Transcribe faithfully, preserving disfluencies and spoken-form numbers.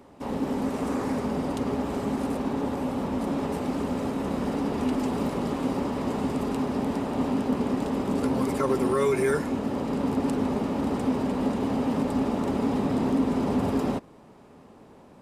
I want to cover the road here.